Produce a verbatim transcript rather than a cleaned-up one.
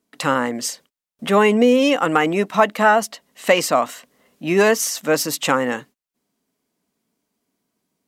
times. Join me on my new podcast, Face Off, U S versus China.